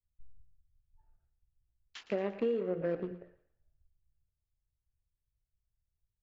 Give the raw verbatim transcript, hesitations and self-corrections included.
Скоропеева горит.